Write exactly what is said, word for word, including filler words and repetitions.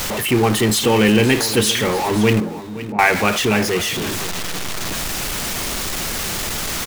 if you want to install a Linux distro on Windows via virtualization.